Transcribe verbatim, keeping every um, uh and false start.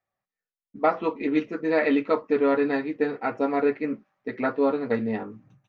Batzuk ibiltzen dira helikopteroarena egiten atzamarrekin teklatuaren gainean.